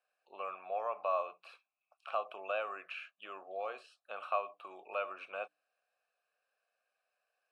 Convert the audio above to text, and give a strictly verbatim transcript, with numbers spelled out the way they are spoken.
learn more about how to leverage your voice and how to leverage net.